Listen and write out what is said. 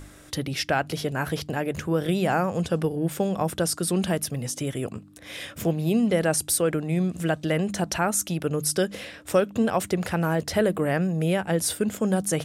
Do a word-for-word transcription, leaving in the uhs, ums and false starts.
Die staatliche Nachrichtenagentur R I A unter Berufung auf das Gesundheitsministerium. Fomin, der das Pseudonym Wladlen Tatarski benutzte, folgten auf dem Kanal Telegram mehr als fünfhundertsechzig